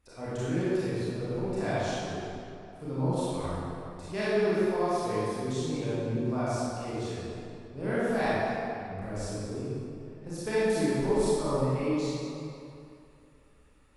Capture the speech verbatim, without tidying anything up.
are derivatives of the potash group, for the most part, together with phosphates which need a new classification. Their effect, impressively, has been to postpone age